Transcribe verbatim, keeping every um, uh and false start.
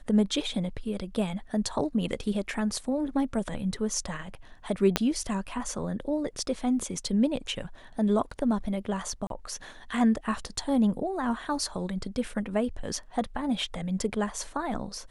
the magician appeared again and told me that he had transformed my brother into a stag, had reduced our castle and all its defences to miniature and locked them up in a glass box, and, after turning all our household into different vapours, had banished them into glass phials.